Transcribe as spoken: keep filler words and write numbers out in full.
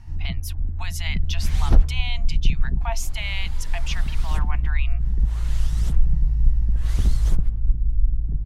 pins? Was it just lumped in? Did you request it? I'm sure people are wondering.